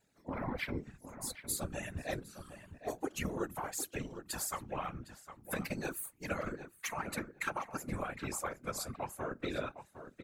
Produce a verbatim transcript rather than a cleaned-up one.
Some men, and what would your advice be to someone thinking of, you know, trying to come up with new ideas like this and offer a better